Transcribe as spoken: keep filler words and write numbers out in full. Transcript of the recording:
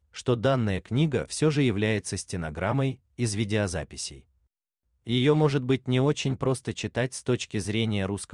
что данная книга все же является стенограммой из видеозаписей. Ее может быть не очень просто читать с точки зрения русского